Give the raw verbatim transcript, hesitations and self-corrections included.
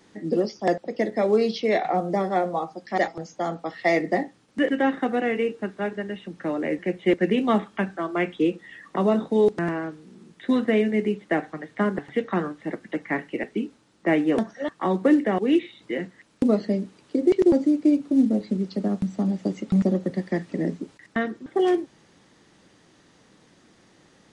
درسته فکر کوي چې همدغه موافقه د افغانستان په خیر ده؟ زه دا خبره ډېر په ځای نه شم کولای چې په دې موافقتنامه کې اول خو څو ځایونه دي چې د افغانستان د اساسي قانون سره په ټکر کې راځي، دا یو. او بل دا ویش وبخښئ کې دې راځي کې کوم برخې دي چې د افغانستان اساسي قانون سره په ټکر کې راځي؟ مثلا